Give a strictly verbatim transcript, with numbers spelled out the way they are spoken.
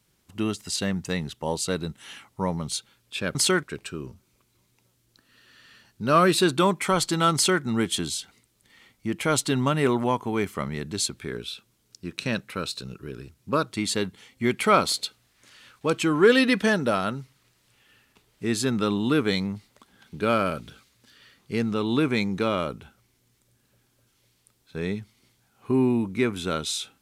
Do us the same things, Paul said in Romans chapter two. No, he says, don't trust in uncertain riches. You trust in money, it'll walk away from you. It disappears. You can't trust in it, really. But, he said, your trust, what you really depend on, is in the living God. In the living God. See? Who gives us